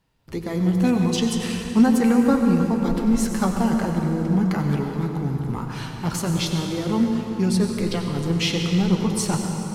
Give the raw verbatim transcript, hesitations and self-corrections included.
გაიმართა, რომელშიც მონაწილეობა მიიღო ბათუმის ქალთა აკადემიურმა კამერულმა გუნდმა. აღსანიშნავია, რომ იოსებ კეჭაყაძემ შექმნა როგორც